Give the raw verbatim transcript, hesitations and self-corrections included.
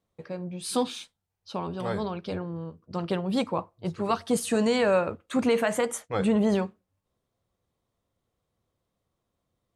y a quand même du sens sur l'environnement ouais. dans lequel on dans lequel on vit, quoi, et de pouvoir questionner euh, toutes les facettes ouais. d'une vision.